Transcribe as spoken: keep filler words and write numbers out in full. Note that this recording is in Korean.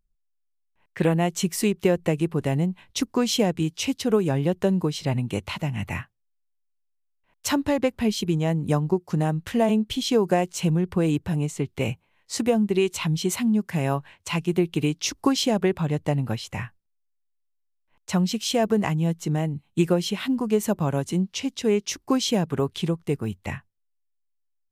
그러나 직수입되었다기보다는 축구 시합이 최초로 열렸던 곳이라는 게 타당하다. 천팔백팔십이 년 영국 군함 플라잉 피시오가 제물포에 입항했을 때 수병들이 잠시 상륙하여 자기들끼리 축구 시합을 벌였다는 것이다. 정식 시합은 아니었지만 이것이 한국에서 벌어진 최초의 축구 시합으로 기록되고 있다.